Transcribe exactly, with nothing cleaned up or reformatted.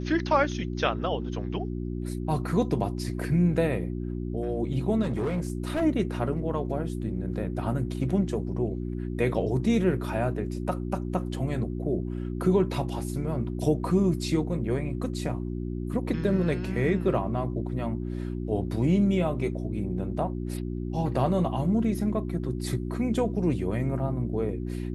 필터할 수 있지 않나? 어느 정도? 아, 그것도 맞지. 근데 어, 이거는 여행 스타일이 다른 거라고 할 수도 있는데 나는 기본적으로 내가 어디를 가야 될지 딱딱딱 정해놓고 그걸 다 봤으면 거, 그 지역은 여행이 끝이야. 그렇기 때문에 계획을 안 음. 하고 그냥 어, 무의미하게 거기 있는다? 아, 나는 아무리 생각해도 즉흥적으로 여행을 하는 거에